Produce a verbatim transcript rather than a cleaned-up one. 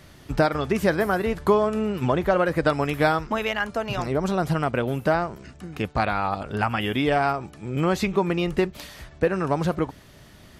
Noticias de Madrid con Mónica Álvarez. ¿Qué tal, Mónica? Muy bien, Antonio. Y vamos a lanzar una pregunta que para la mayoría no es inconveniente, pero nos vamos a preocupar